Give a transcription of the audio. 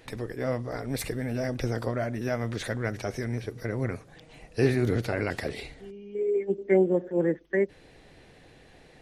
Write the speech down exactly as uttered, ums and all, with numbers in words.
Sí, porque yo al mes que viene ya empiezo a cobrar y ya me buscar una habitación y eso, pero bueno, es duro estar en la calle. Sí, tengo sobrepeso.